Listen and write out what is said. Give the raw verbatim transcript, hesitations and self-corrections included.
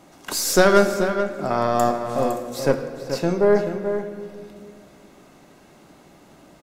seventh uh, of September.